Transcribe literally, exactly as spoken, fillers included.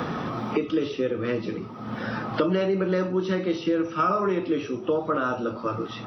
એટલે શેર વહેંચણી. તમને એની બદલે એમ પૂછાય કે શેર ફાળવણી એટલે શું, તો પણ આ જ લખવાનું છે.